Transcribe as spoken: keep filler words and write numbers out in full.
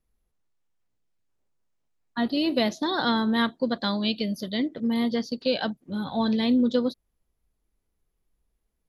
अरे वैसा अ, मैं आपको बताऊं एक इंसिडेंट। मैं जैसे कि अब ऑनलाइन मुझे वो